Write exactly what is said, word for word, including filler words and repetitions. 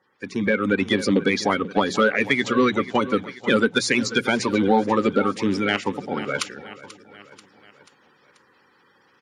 the team better, and that he gives them a baseline of play. So I think it's a really good point that, you know, that the Saints defensively were one of the better teams in the National Football League last year.